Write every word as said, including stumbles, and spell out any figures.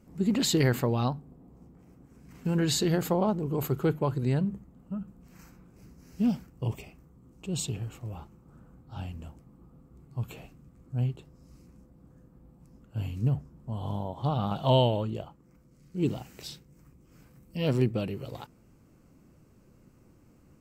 We could just sit here for a while. You want to just sit here for a while? Then we'll go for a quick walk at the end? Huh? Yeah, okay. Just sit here for a while. I know. Okay, right? I know. Oh, hi. Oh, yeah. Relax. Everybody relax.